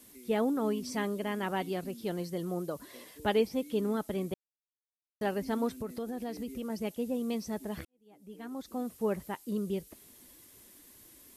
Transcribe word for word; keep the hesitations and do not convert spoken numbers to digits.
que aún hoy sangran a varias regiones del mundo. Parece que no aprendemos. Rezamos por todas las víctimas de aquella inmensa tragedia. Digamos con fuerza, invirtamos.